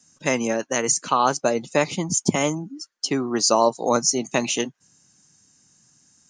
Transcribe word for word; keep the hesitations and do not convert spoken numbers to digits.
neutropenia that is caused by infections tends to resolve once the infection